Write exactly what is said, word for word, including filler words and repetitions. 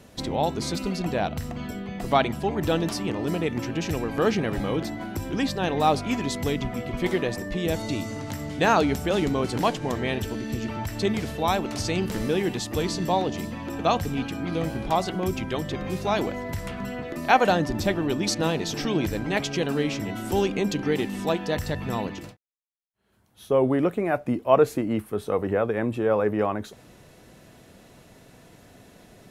to all the systems and data. Providing full redundancy and eliminating traditional reversionary modes, Release nine allows either display to be configured as the P F D. Now your failure modes are much more manageable because you can continue to fly with the same familiar display symbology without the need to relearn composite modes you don't typically fly with. Avidyne's Integra Release nine is truly the next generation in fully integrated flight deck technology. So we're looking at the Odyssey E F I S over here, the M G L Avionics